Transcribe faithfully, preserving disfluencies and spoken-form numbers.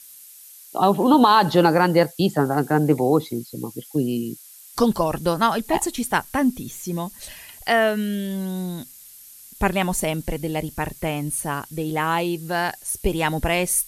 A un omaggio, una grande artista, una grande voce, insomma, per cui... Concordo, no, il pezzo eh. ci sta tantissimo. Um, parliamo sempre della ripartenza dei live, speriamo presto.